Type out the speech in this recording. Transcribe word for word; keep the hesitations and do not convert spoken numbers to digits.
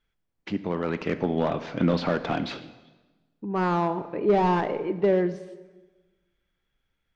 people are really capable of in those hard times. Wow, yeah, there's